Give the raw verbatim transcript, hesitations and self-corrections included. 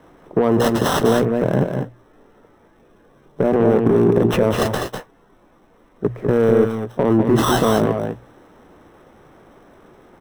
Once you select that, that will let me adjust the curve on this side.